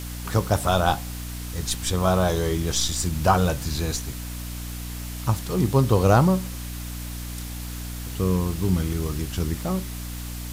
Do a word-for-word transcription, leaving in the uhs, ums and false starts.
πιο καθαρά, έτσι ψεβαράει ο ήλιος στην τάλα τη ζέστη. Αυτό λοιπόν το γράμμα, το δούμε λίγο διεξοδικά.